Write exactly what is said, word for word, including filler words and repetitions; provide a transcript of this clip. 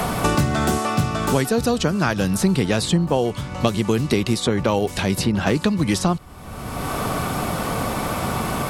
維州州長艾倫星期日宣布，墨爾本地鐵隧道提前喺今個月三